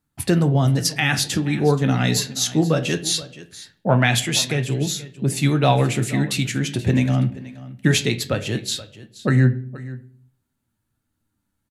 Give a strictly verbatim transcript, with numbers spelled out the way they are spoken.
often the one that's asked to reorganize school budgets or master schedules with fewer dollars or fewer teachers, depending on your state's budgets or your, or your